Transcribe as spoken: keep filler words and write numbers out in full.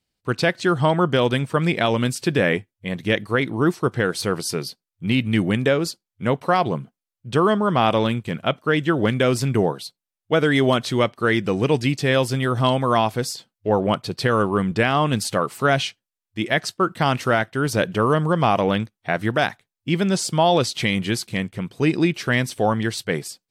Protect your home or building from the elements today and get great roof repair services. Need new windows? No problem. Durham Remodeling can upgrade your windows and doors. Whether you want to upgrade the little details in your home or office, or want to tear a room down and start fresh, the expert contractors at Durham Remodeling have your back. Even the smallest changes can completely transform your space.